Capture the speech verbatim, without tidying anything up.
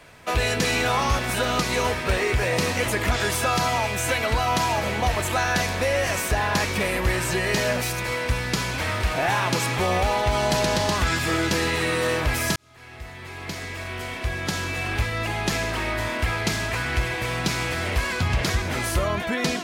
In the arms of your baby, it's a country song, sing along. Moments like this, I can't resist. I was born for this. And some people